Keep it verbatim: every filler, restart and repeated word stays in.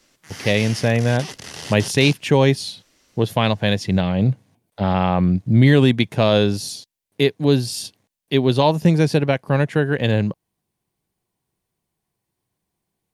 okay in saying that. My safe choice was Final Fantasy nine, um, merely because it was it was all the things I said about Chrono Trigger and then